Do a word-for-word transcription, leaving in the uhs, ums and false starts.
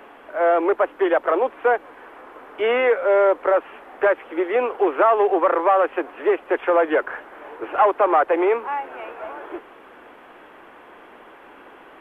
Э, мы поспели апрануцца, і э, праз пять хвілін у залу уварвалася двести чалавек з аўтаматамі.